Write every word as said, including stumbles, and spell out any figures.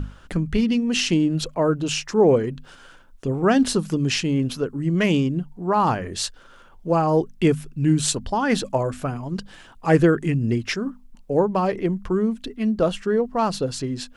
competing machines are destroyed, the rents of the machines that remain rise, while if new supplies are found, either in nature or by improved industrial processes,